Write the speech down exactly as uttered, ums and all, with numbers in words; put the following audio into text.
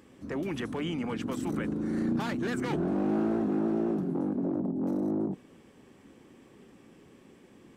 Te unge pe inimă și pe suflet. Hai, let's go!